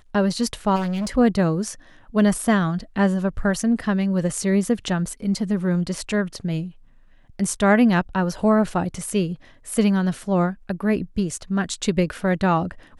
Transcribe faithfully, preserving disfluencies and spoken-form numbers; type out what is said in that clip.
I was just falling into a doze when a sound, as of a person coming with a series of jumps into the room, disturbed me. And starting up, I was horrified to see, sitting on the floor, a great beast much too big for a dog,